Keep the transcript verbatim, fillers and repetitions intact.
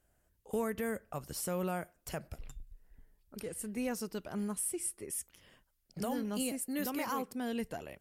Order of the Solar Temple. Okej, så det är alltså typ en nazistisk? De är, nu de är allt möjligt eller?